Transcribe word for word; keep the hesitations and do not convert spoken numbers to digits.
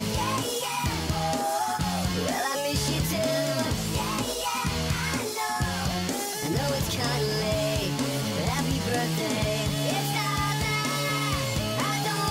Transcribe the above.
Yeah, yeah. Well, I miss you too. Yeah, yeah, I know. I know it's kinda late, but happy birthday. It's